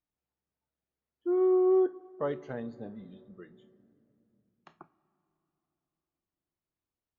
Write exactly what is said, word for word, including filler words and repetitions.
Toot! Freight trains never use the bridge.